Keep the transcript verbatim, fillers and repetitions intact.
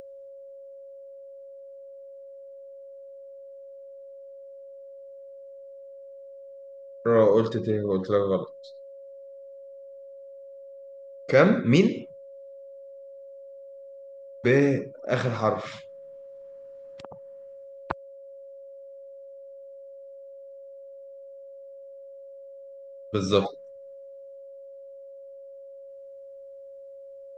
اه قلت تاني، قلت لك غلط. كم مين؟ بآخر حرف. بالظبط.